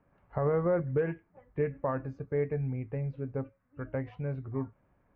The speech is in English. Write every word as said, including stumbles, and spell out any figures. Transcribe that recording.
However, Bildt did participate in meetings with the protectionist group.